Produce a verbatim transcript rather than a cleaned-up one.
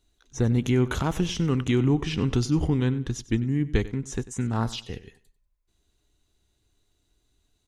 Seine geographischen und geologischen Untersuchungen des Benue-Beckens setzen Maßstäbe.